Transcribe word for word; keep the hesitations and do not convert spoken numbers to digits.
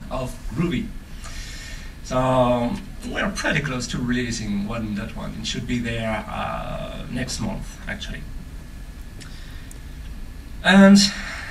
of Ruby. So we're pretty close to releasing one point one. It should be there uh, next month, actually. And